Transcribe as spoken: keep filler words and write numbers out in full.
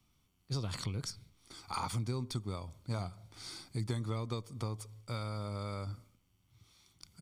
Is dat eigenlijk gelukt? Ah, van deel natuurlijk wel, ja. Ik denk wel dat... dat uh,